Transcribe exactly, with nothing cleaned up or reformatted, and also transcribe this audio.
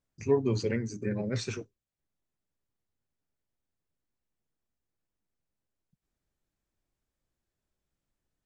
لورد اوف ذا رينجز دي انا نفسي اشوف.